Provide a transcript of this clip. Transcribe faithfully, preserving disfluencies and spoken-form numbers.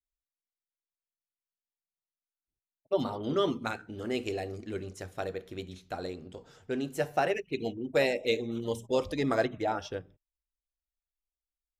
No, ma uno ma non è che la- lo inizi a fare perché vedi il talento, lo inizi a fare perché comunque è uno sport che magari ti piace.